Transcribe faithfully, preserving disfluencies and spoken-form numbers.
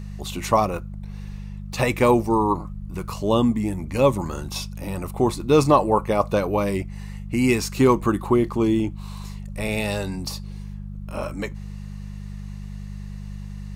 was to try to take over the Colombian governments, and of course it does not work out that way. He is killed pretty quickly, and uh,